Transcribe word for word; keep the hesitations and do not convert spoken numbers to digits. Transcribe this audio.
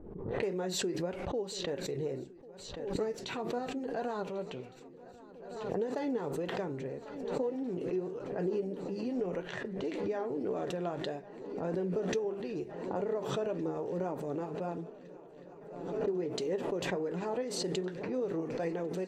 lle mae swyddfa'r post erbyn hyn. Roedd tafarn yr Arad yn y ddeunawfed ganrif. Hwn yw yn un, un o'r ychydig iawn o adeiladau a oedd yn bodoli ar yr ochr yma o'r afon Afan. Dywedir bod Hywel Harris y diwygiwr o'r ddeunawfed